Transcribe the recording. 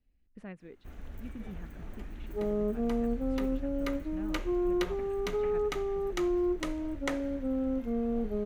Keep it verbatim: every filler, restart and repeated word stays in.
Besides which, you can see how completely she was now.